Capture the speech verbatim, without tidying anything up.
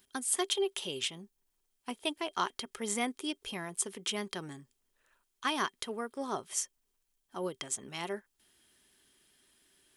On such an occasion, I think I ought to present the appearance of a gentleman. I ought to wear gloves. Oh, it doesn't matter.